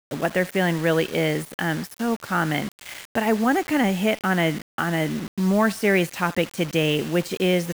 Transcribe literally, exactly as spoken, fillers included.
what they're feeling really is um, so common. But I want to kind of hit on a on a more serious topic today, which is the